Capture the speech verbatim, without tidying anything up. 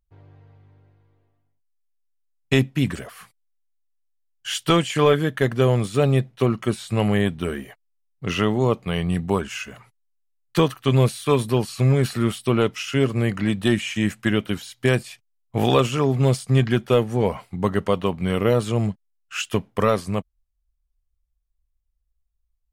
Эпиграф. Что человек, когда он занят только сном и едой? Животное, не больше. Тот, кто нас создал с мыслью столь обширной, глядящей вперед и вспять, вложил в нас не для того богоподобный разум, чтоб праздно